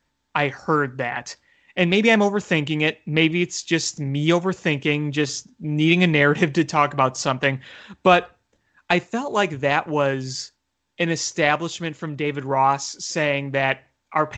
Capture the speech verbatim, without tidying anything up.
I heard that. And maybe I'm overthinking it. Maybe it's just me overthinking, just needing a narrative to talk about something. But I felt like that was an establishment from David Ross saying that our